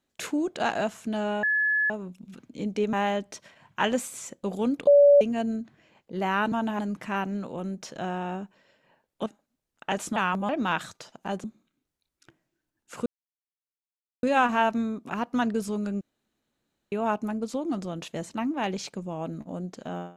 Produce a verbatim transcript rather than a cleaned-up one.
tut eröffne, indem halt alles rund um Dingen lernen kann und, äh, und als normal macht. Also früher haben, hat man gesungen, ja, hat man gesungen, sonst wäre es langweilig geworden. Und äh,